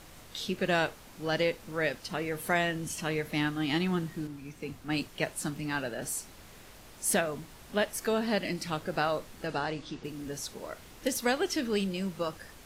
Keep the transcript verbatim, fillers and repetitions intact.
keep it up, let it rip. Tell your friends, tell your family, anyone who you think might get something out of this. So let's go ahead and talk about The Body Keeping the Score. This relatively new book